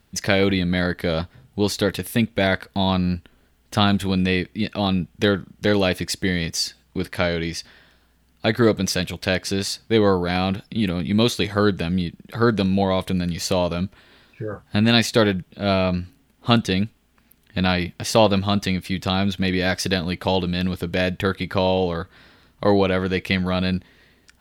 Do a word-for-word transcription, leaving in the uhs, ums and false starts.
Coyote America will start to think back on times when they on their their life experience with coyotes. I grew up in Central Texas. They were around. You know, you mostly heard them. You heard them more often than you saw them. Sure. And then I started um, hunting, and I, I saw them hunting a few times. Maybe accidentally called them in with a bad turkey call or or whatever. They came running.